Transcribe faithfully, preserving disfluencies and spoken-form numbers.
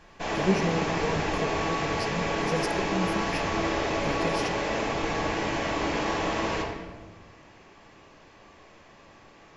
Division of one organism possessed with one function. Digestion.